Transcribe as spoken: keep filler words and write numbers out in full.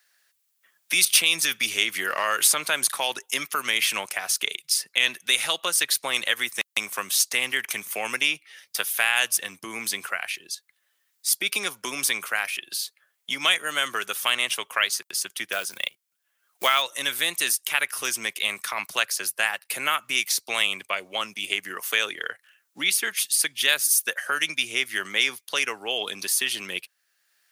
These chains of behavior are sometimes called informational cascades, and they help us explain everything from standard conformity to fads and booms and crashes. Speaking of booms and crashes, you might remember the financial crisis of two thousand eight. While an event as cataclysmic and complex as that cannot be explained by one behavioral failure, research suggests that herding behavior may have played a role in decision-making